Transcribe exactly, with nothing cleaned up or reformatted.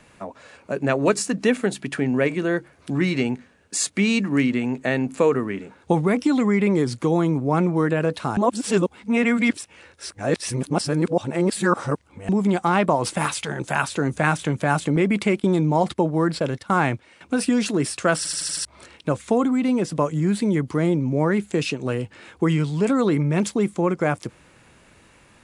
Now, uh, now, what's the difference between regular reading, speed reading, and photo reading? Well, regular reading is going one word at a time. Moving your eyeballs faster and faster and faster and faster, maybe taking in multiple words at a time. But it's usually stress. Now, photo reading is about using your brain more efficiently, where you literally mentally photograph the